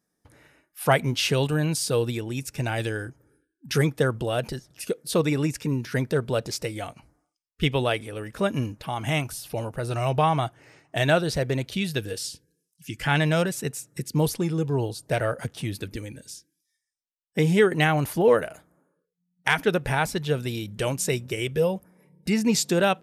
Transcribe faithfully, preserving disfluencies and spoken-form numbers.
frighten children so the elites can either drink their blood to, so the elites can drink their blood to stay young. People like Hillary Clinton, Tom Hanks, former President Obama, and others have been accused of this. If you kind of notice, it's it's mostly liberals that are accused of doing this. They hear it now in Florida. After the passage of the Don't Say Gay bill, Disney stood up